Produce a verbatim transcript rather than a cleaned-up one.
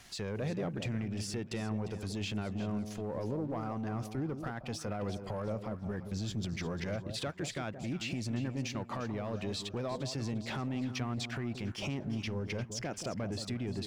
So I had the opportunity to sit down with a physician I've known for a little while now through the practice that I was a part of, Hyperbaric Physicians of Georgia. It's Doctor Scott Beach. He's an interventional cardiologist with offices in Cumming, Johns Creek, and Canton, Georgia. Scott stopped by the studio this